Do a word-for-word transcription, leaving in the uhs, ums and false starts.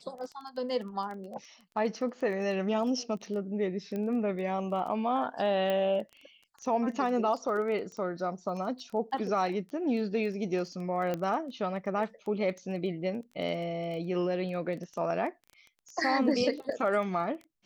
Sonra sana dönerim var mı yok. Ay çok sevinirim. Yanlış mı hatırladım diye düşündüm de bir anda ama eee, son bir Öyle tane daha diyorsun. soru ver- soracağım sana. Çok Tabii. güzel gittin. Yüzde yüz gidiyorsun bu arada. Şu ana kadar full hepsini bildin. Eee, yılların yogacısı olarak. Son bir Teşekkür ederim. sorum var.